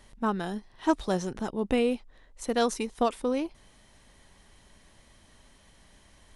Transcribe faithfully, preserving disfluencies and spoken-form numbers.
"Mamma, how pleasant that will be," said Elsie thoughtfully.